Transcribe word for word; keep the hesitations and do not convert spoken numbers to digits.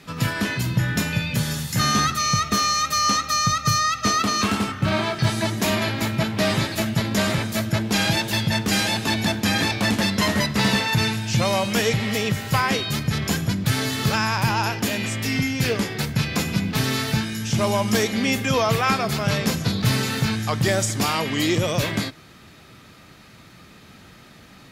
Sure make me fight, lie and steal. Sure make me do a lot of things against my will.